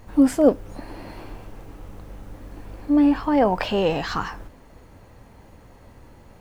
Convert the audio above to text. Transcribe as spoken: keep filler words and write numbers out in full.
รู้สึกไม่ค่อยโอเคค่ะ